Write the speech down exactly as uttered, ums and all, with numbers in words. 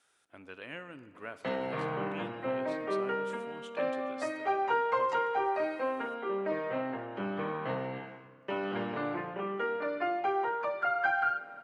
and that Aaron graphic has been here since I was forced into this thing.